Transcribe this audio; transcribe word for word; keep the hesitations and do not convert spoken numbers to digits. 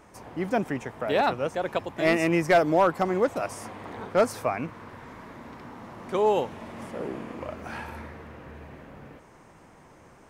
You've done free trick practice yeah, with us. Yeah, got a couple things. And, and he's got more coming with us. That's fun. Cool. So, uh,